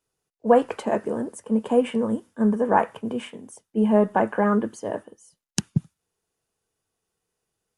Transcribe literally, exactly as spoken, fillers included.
Wake turbulence can occasionally, under the right conditions, be heard by ground observers.